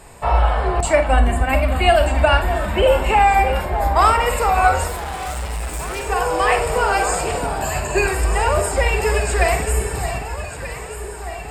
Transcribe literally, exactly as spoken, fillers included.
Trip on this one. I can feel it. We've got B K on his horse. We've got Mike Bush, who's no stranger to tricks.